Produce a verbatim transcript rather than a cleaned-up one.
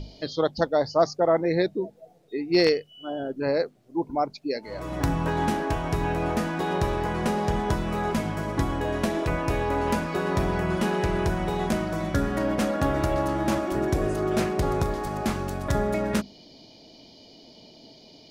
सुरक्षा का एहसास कराने हेतु ये जो है रूट मार्च किया गया।